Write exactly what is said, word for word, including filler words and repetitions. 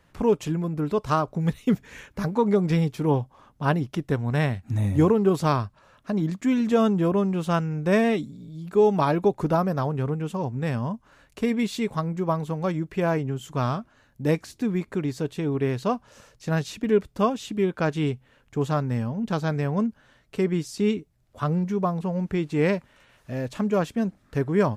프로 질문들도 다 국민의힘 당권 경쟁이 주로 많이 있기 때문에 네. 여론조사 한 일주일 전 여론조사인데 이거 말고 그 다음에 나온 여론조사가 없네요. 케이비씨 광주방송과 유피아이 뉴스가 넥스트 위크 리서치에 의뢰해서 지난 십일일부터 십이일까지 조사한 내용, 자세한 내용은 케이비씨 광주방송 홈페이지에 참조하시면 되고요.